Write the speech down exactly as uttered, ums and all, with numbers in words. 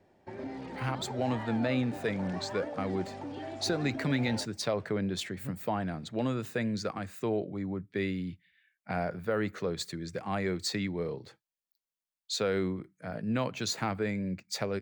Perhaps one of the main things that I would, certainly coming into the telco industry from finance, one of the things that I thought we would be uh, very close to is the I O T world. So uh, not just having tele-